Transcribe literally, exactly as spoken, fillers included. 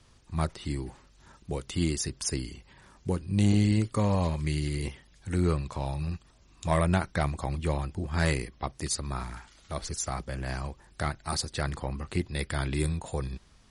มัทธิวบทที่สิบสี่บทนี้ก็มีเรื่องของมรณกรรมของยอห์นผู้ให้บัพติศมาเราศึกษาไปแล้วการอัศจรรย์ของพระคริสต์ในการเลี้ยงคน